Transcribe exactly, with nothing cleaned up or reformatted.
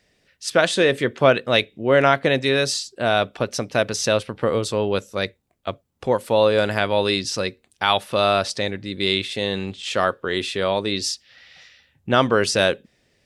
especially if you're put like, we're not going to do this, uh, put some type of sales proposal with like a portfolio and have all these like alpha, standard deviation, Sharpe ratio, all these numbers that